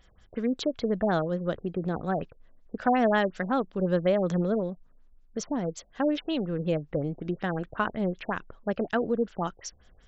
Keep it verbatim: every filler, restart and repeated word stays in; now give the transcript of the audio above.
To reach up to the bell was what he did not like. To cry aloud for help would have availed him little. Besides, how ashamed would he have been to be found caught in his trap, like an outwitted fox.